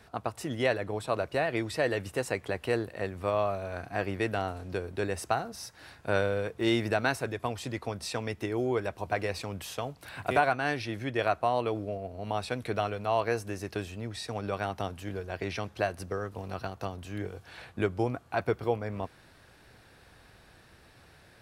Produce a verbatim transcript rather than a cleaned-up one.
en partie lié à la grosseur de la pierre et aussi à la vitesse avec laquelle elle va euh, arriver dans de, de l'espace. Euh, et évidemment, ça dépend aussi des conditions météo, la propagation du son. Okay. Apparemment, j'ai vu des rapports là, où on, on mentionne que dans le nord-est des États-Unis aussi, on l'aurait entendu, là, la région de Plattsburgh, on aurait entendu euh, le boom à peu près au même moment.